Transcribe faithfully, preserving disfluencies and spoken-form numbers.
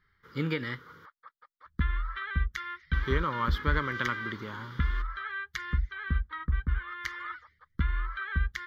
ನಿನಗೇನೆ ಏನೋ ಅಷ್ಟು ಬೇಗ ಮೆಂಟಲ್ ಆಗಿಬಿಟ್ಟಿದ್ಯಾ?